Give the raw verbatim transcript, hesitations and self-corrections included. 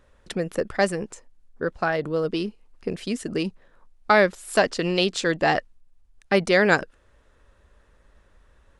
"Judgments at present," replied Willoughby, confusedly, "are of such a nature that I dare not